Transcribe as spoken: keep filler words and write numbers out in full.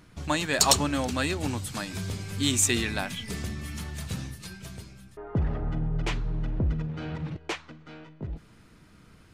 ve abone olmayı unutmayın. İyi seyirler.